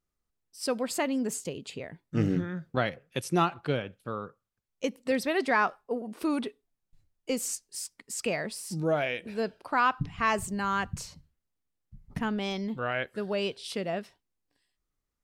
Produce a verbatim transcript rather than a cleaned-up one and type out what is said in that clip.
So we're setting the stage here. Mm-hmm. Right. It's not good for it. There's been a drought. Food is s- scarce. Right. The crop has not come in right. the way it should have.